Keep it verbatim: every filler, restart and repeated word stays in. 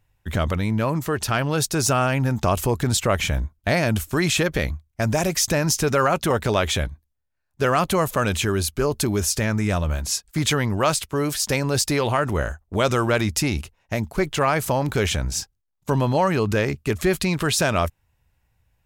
Company known for timeless design and thoughtful construction and free shipping, and that extends to their outdoor collection. Their outdoor furniture is built to withstand the elements, featuring rust-proof stainless steel hardware, weather-ready teak, and quick-dry foam cushions. For Memorial Day, get fifteen percent off